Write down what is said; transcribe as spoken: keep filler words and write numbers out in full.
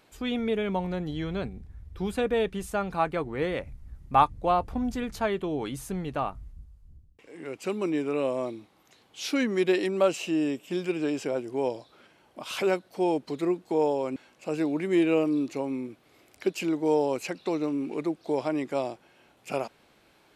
수입밀을 먹는 이유는 두세 배 비싼 가격 외에 맛과 품질 차이도 있습니다. 젊은이들은 수입밀의 입맛이 길들여져 있어가지고 하얗고 부드럽고, 사실 우리 밀은 좀 거칠고 색도 좀 어둡고 하니까 잘